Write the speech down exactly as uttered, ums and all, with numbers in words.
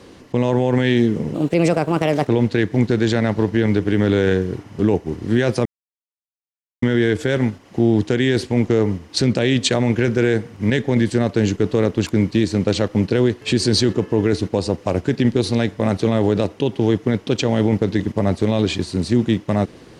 Până la urmă urmei, un prim joc acum care dacă luăm trei puncte, deja ne apropiem de primele locuri. Viața meu e ferm, cu tărie spun că sunt aici, am încredere necondiționată în jucători atunci când ei sunt așa cum trebuie și sunt sigur că progresul poate să apară. Cât timp eu sunt la echipa națională, voi da totul, voi pune tot ce am mai bun pentru echipa națională și sunt sigur că echipa